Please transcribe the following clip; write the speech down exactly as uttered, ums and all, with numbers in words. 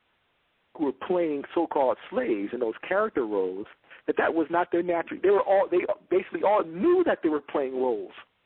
who were playing so-called slaves in those character roles, that that was not their natural. They were all they basically all knew that they were playing roles.